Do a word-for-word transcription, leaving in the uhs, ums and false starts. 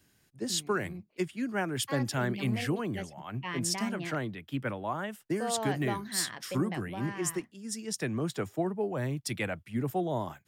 This spring, if you'd rather spend time enjoying your lawn instead of trying to keep it alive, there's good news. TruGreen is the easiest and most affordable way to get a beautiful lawn.